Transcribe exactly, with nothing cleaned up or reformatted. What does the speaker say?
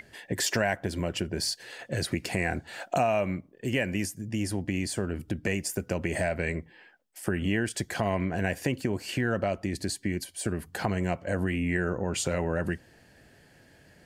extract as much of this as we can. Um, again, these these will be sort of debates that they'll be having for years to come. And I think you'll hear about these disputes sort of coming up every year or so, or every